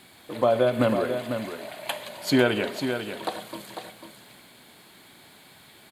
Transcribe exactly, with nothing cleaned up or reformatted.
by that membrane. See that again. See that again.